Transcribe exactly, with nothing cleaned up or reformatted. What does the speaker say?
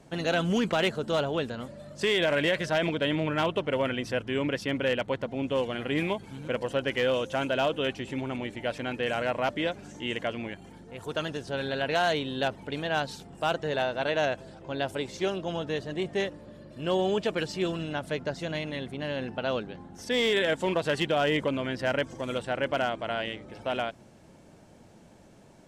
Van a encarar muy parejo todas las vueltas, ¿no? Sí, la realidad es que sabemos que teníamos un gran auto, pero bueno, la incertidumbre siempre de la puesta a punto con el ritmo, uh-huh. pero por suerte quedó chanta el auto, de hecho hicimos una modificación antes de largar rápida y le cayó muy bien. Eh, justamente sobre la largada y las primeras partes de la carrera con la fricción, ¿cómo te sentiste? No hubo mucha, pero sí una afectación ahí en el final en el paragolpe. Sí, fue un rocecito ahí cuando me encerré, cuando lo cerré para, para que estaba la...